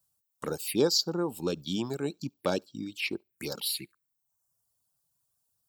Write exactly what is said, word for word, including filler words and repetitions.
профессора Владимира Ипатьевича Персика.